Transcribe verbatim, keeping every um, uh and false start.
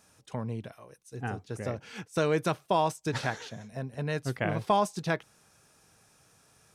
tornado. It's it's oh, a, just great. a so it's a false detection, and and it's okay. a false detection.